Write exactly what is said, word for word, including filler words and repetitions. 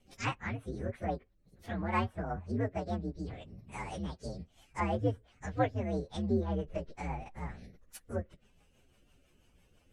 I, honestly, he looks like, from what I saw, he looked like M V P Harden uh, in that game. Uh, it just, unfortunately, Embiid had just, like, uh, um, looked